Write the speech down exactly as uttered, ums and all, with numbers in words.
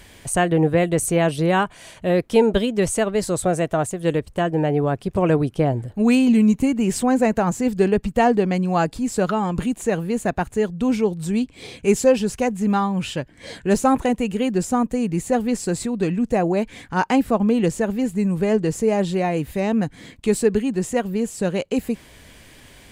Salle de nouvelles de C H G A. Euh, Kim Brie de service aux soins intensifs de l'hôpital de Maniwaki pour le week-end. Oui, l'unité des soins intensifs de l'hôpital de Maniwaki sera en bris de service à partir d'aujourd'hui et ce jusqu'à dimanche. Le Centre intégré de santé et des services sociaux de l'Outaouais a informé le service des nouvelles de C H G A F M que ce bris de service serait effectué